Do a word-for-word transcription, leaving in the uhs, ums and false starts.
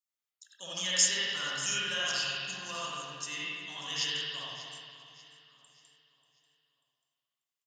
On y accède par deux larges couloirs voûtés en légère pente.